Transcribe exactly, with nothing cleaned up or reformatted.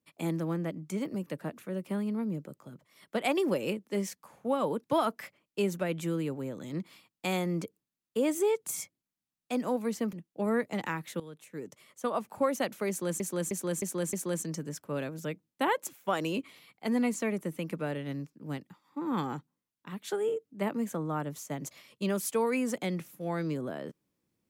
and the one that didn't make the cut for the Kelly and Ramya book club. But anyway, this quote book is by Julia Whelan, and is it an oversimplification or an actual truth? So, of course, at first, listen, listen, listen, listen, listen to this quote. I was like, that's funny. And then I started to think about it and went, huh, actually, that makes a lot of sense. You know, stories and formulas